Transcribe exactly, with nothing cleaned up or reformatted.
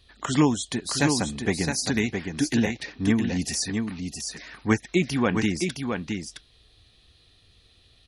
closed session begins today to elect new leadership with eighty-one days